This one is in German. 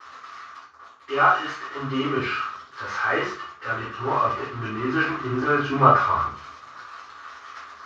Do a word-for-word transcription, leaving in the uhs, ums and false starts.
Er ist endemisch, das heißt, er lebt nur auf der indonesischen Insel Sumatra.